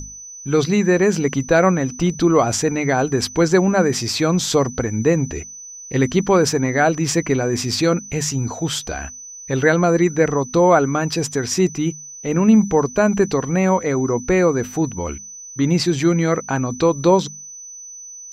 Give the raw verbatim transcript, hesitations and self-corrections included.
Los líderes le quitaron el título a Senegal después de una decisión sorprendente. El equipo de Senegal dice que la decisión es injusta. El Real Madrid derrotó al Manchester City en un importante torneo europeo de fútbol. Vinicius Junior anotó dos